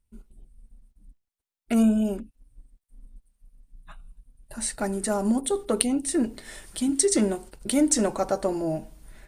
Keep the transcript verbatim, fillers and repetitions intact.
ええ、確かに、じゃあもうちょっと現地、現地人の、現地の方とも